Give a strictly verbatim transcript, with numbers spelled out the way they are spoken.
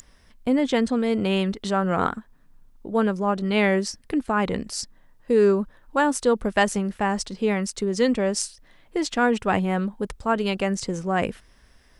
in a gentleman named Jeanrot, one of Laudonniere's confidants, who, while still professing fast adherence to his interests, is charged by him with plotting against his life.